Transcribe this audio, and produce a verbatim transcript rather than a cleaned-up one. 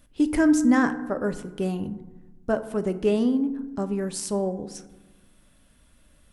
He comes not for earthly gain, but for the gain of your souls.